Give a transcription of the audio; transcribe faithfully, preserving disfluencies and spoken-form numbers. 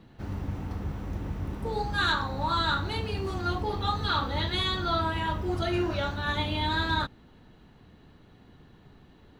กูเหงาอ่ะไม่มีมึงแล้วกูต้องเหงาแน่ๆเลยอ่ะกูจะอยู่ยังไงอ่ะ